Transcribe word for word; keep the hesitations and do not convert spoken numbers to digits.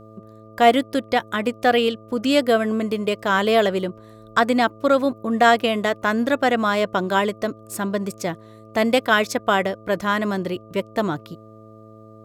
കരുത്തുറ്റ അടിത്തറയിൽ പുതിയ ഗവൺമെന്റിന്റെ കാലയളവിലും അതിനപ്പുറവും ഉണ്ടാകേണ്ട തന്ത്രപരമായ പങ്കാളിത്തം സംബന്ധിച്ച തന്റെ കാഴ്ചപ്പാട് പ്രധാനമന്ത്രി വ്യക്തമാക്കി.